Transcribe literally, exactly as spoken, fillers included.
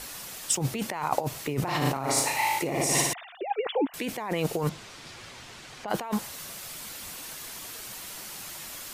sun pitää oppia vähän taistelemaan, tiedätkö? Pitää niin kuin, tää on